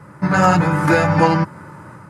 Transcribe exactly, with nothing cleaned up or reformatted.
None of them will